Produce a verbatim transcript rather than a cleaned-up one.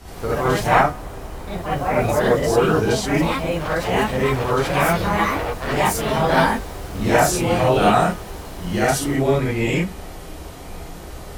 for the first half. And the fourth quarter this week. Okay, first half. Okay, first half. Yes, we held on. Yes, we held on. Yes, we won the game.